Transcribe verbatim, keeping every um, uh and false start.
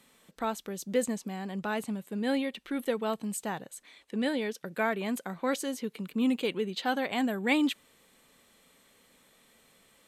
a prosperous businessman and buys him a familiar to prove their wealth and status. Familiars, or guardians, are horses who can communicate with each other and their range